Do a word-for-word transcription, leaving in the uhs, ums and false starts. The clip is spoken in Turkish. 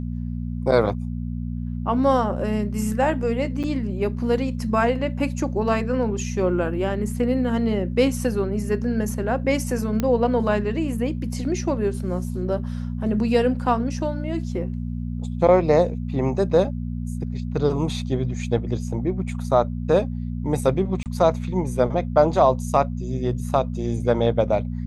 Evet. Ama e, diziler böyle değil. Yapıları itibariyle pek çok olaydan oluşuyorlar. Yani senin hani beş sezon izledin mesela. Beş sezonda olan olayları izleyip bitirmiş oluyorsun aslında. Hani bu yarım kalmış olmuyor ki. Şöyle filmde de sıkıştırılmış gibi düşünebilirsin. Bir buçuk saatte mesela bir buçuk saat film izlemek bence altı saat dizi, yedi saat dizi izlemeye bedel.